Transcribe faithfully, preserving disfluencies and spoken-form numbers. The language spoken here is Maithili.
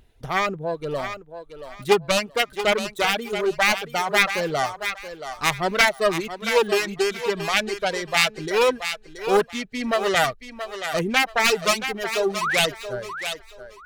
धान भ गेलहुं जे बैंकक कर्मचारी होयबाक दावा कैला आ हमरा सब वित्तीय लेन देन के मान्य करेबाक लेल ओटीपी मंगलक। एहिना पाई बैंक में से उड़ जाइत छै।